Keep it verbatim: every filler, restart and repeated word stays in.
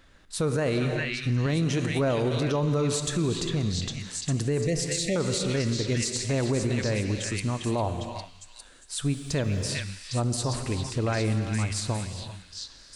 So they, in ranged well, did on those two attend, and their best service lend against their wedding day, which was not long. Sweet Thames, run softly till I end my song.